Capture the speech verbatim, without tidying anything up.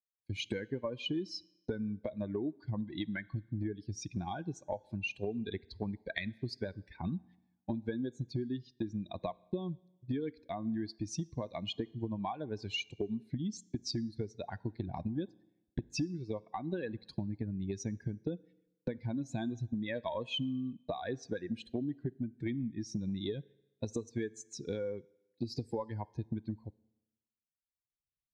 für Störgeräusche ist, denn bei analog haben wir eben ein kontinuierliches Signal, das auch von Strom und Elektronik beeinflusst werden kann. Und wenn wir jetzt natürlich diesen Adapter direkt an U S B C Port anstecken, wo normalerweise Strom fließt, beziehungsweise der Akku geladen wird, beziehungsweise auch andere Elektronik in der Nähe sein könnte, dann kann es sein, dass halt mehr Rauschen da ist, weil eben Stromequipment drinnen ist in der Nähe, als dass wir jetzt äh, das davor gehabt hätten mit dem Kopf.